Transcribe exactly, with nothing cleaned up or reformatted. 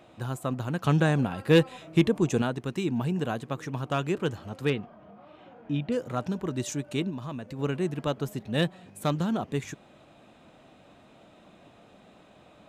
දහස් සන්ධාන කණ්ඩායම් නායක හිටපු ජනාධිපති මහින්ද රාජපක්ෂ මහතාගේ ප්‍රධානත්වයෙන්. ඊට රත්නපුර දිස්ත්‍රික්කයෙන් මහා මැතිවරණයට ඉදිරිපත්ව සිටින සන්ධාන අපේක්ෂක